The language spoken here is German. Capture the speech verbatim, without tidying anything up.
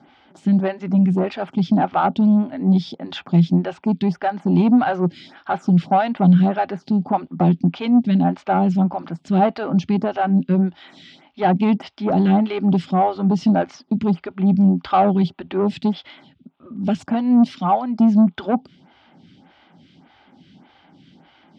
sind, wenn sie den gesellschaftlichen Erwartungen nicht entsprechen. Das geht durchs ganze Leben. Also hast du einen Freund, wann heiratest du, kommt bald ein Kind, wenn eins da ist, wann kommt das zweite und später dann ähm, ja, gilt die alleinlebende Frau so ein bisschen als übrig geblieben, traurig, bedürftig. Was können Frauen diesem Druck